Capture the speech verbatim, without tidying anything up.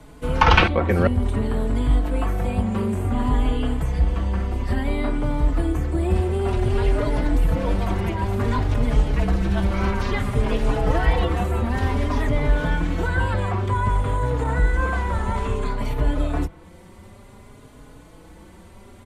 Fucking right.